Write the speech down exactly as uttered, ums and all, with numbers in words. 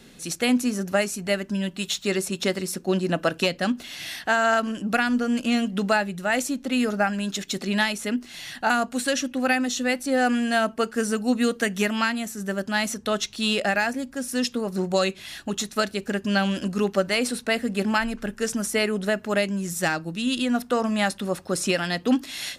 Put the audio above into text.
Асистенции за двадесет и девет минути и четиридесет и четири секунди на паркета. А, Брандън Инг добави двадесет и три, Йордан Минчев четиринадесет. А, по същото време Швеция а, пък загуби от Германия с деветнадесет точки разлика, също в двубой от четвъртия кръг на група Д. С успеха Германия прекъсна серия от две поредни загуби и е на второ място в класирането.